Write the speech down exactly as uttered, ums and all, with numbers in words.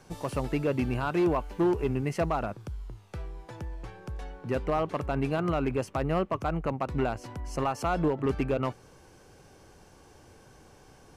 nol tiga dini hari waktu Indonesia Barat. Jadwal pertandingan La Liga Spanyol pekan ke empat belas, Selasa dua puluh tiga November